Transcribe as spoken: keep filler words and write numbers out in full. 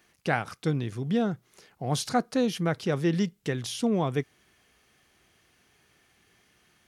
Car, tenez-vous bien, en stratèges machiavéliques qu'elles sont avec